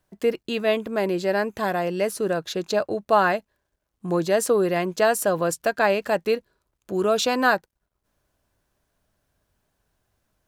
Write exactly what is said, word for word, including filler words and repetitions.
खातीर इव्हेंट मॅनेजरान थारायल्ले सुरक्षेचे उपाय म्हज्या सोयऱ्यांच्या सवस्तकायेखातीर पुरोशे नात.